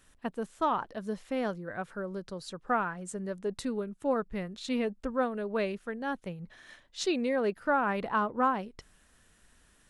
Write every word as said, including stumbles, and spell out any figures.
At the thought of the failure of her little surprise and of the two and fourpence she had thrown away for nothing, she nearly cried outright.